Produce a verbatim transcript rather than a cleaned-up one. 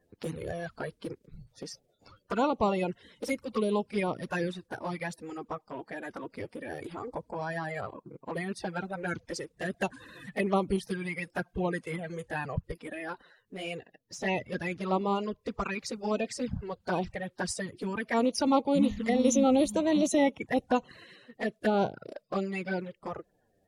kirjoja ja kaikki, siis todella paljon. Ja sitten kun tuli lukio ja tajus, että oikeasti mun on pakko lukea näitä lukiokirjoja ihan koko ajan. Ja olin nyt sen verran nörtti sitten, että en vaan pystynyt liikittää puolitiehen mitään oppikirjaa. Niin se jotenkin lamaannutti pariksi vuodeksi, mutta ehkä nyt tässä juuri käynyt sama kuin Elli, sinun ystävällisiä, että, että on niin kuin nyt kor-